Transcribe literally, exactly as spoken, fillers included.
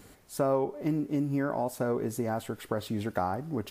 So in, in here also is the Astro Express user guide, which